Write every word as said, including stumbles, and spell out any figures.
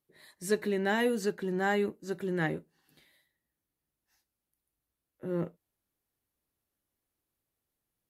Заклинаю, заклинаю, заклинаю.